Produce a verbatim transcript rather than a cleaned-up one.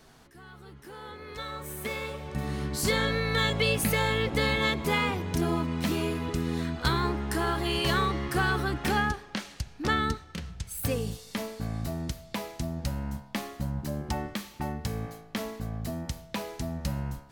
Je m'habille seule de la tête aux pieds, encore et encore recommencer.